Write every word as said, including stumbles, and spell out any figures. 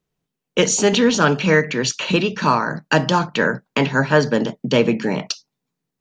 It centers on characters Katie Carr, a doctor, and her husband, David Grant.